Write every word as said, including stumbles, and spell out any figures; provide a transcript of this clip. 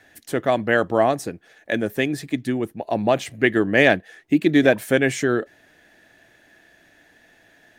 took on Bear Bronson, and the things he could do with a much bigger man. He could do that finisher